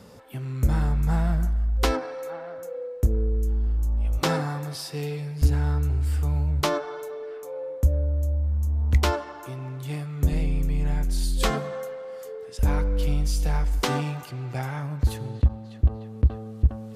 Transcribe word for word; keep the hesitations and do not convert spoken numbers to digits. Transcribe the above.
Your mama, your mama says I'm a fool, and yeah, maybe that's true, 'cause I can't stop thinking about you.